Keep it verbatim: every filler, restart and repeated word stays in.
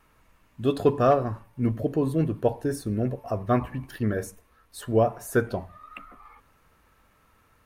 D'autre part, nous proposons de porter ce nombre à vingt-huit trimestres, soit sept ans.